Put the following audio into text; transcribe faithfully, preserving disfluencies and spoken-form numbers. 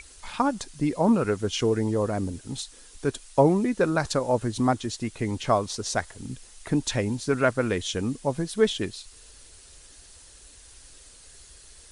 had the honour of assuring your eminence that only the letter of His Majesty King Charles the Second contains the revelation of his wishes.